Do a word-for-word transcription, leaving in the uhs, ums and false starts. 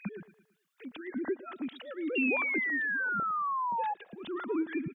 three hundred thousand scary monsters. That was a revolution.